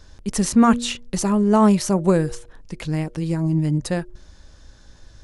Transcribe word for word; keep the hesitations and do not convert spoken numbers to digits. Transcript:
It's as much as our lives are worth, declared the young inventor.